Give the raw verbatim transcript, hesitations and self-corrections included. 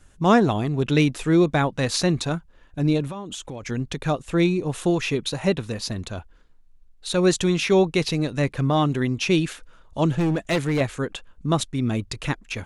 My line would lead through about their centre, and the advanced squadron to cut three or four ships ahead of their centre, so as to ensure getting at their commander-in-chief, on whom every effort must be made to capture.